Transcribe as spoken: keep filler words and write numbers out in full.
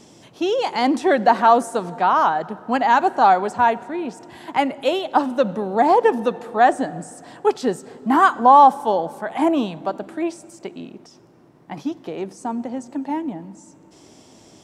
He entered the house of God when Abiathar was high priest and ate of the bread of the presence, which is not lawful for any but the priests to eat. And he gave some to his companions.